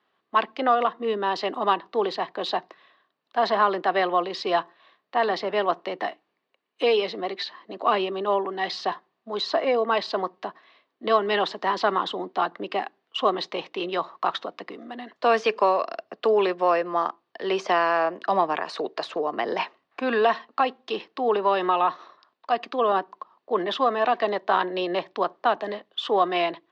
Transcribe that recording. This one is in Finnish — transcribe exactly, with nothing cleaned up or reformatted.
markkinoilla myymään sen oman tuulisähkönsä tasehallintavelvollisia. Tällaisia velvoitteita ei esimerkiksi niin kuin aiemmin ollut näissä muissa E U-maissa, mutta ne on menossa tähän samaan suuntaan, että mikä Suomessa tehtiin jo kaksituhattakymmenen. Toisiko tuulivoima lisää omavaraisuutta Suomelle? Kyllä, kaikki tuulivoimala, kaikki tuulivoimalat, kun ne Suomeen rakennetaan, niin ne tuottaa tänne Suomeen